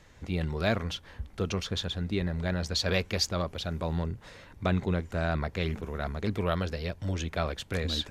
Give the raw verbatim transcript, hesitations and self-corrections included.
sentien moderns, tots els que se sentien amb ganes de saber què estava passant pel món van connectar amb aquell programa. Aquell programa es deia Musical Express.